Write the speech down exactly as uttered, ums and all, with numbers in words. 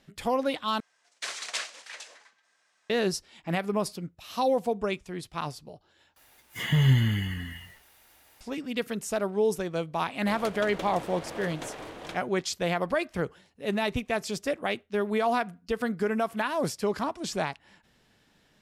totally on is and have the most powerful breakthroughs possible. Completely different set of rules they live by and have a very powerful experience at which they have a breakthrough. And I think that's just it, right? There, we all have different good enough nows to accomplish that.